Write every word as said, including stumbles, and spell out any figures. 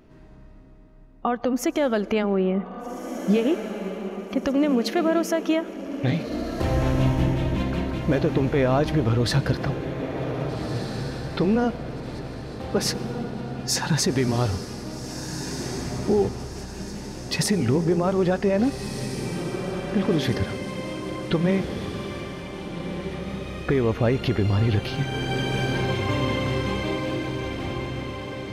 और तुमसे क्या गलतियां हुई हैं? यही कि तुमने मुझ पे भरोसा किया? नहीं, मैं तो तुम पे आज भी भरोसा करता हूँ। तुम ना बस जरा से बीमार हो, वो जैसे लोग बीमार हो जाते हैं ना, बिल्कुल उसी तरह तुम्हें बेवफाई की बीमारी लगी है।